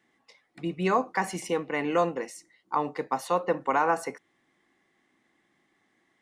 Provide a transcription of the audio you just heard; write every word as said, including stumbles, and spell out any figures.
Vivió casi siempre en Londres, aunque pasó temporadas extranjeras.